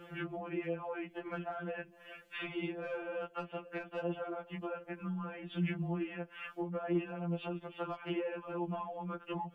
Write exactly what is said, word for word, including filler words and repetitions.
الجمهورية رئيس المجالات تصدق درجات كبار من رئيس الجمهورية وباين مسألة الصلاحيات لو ما هو مكتوب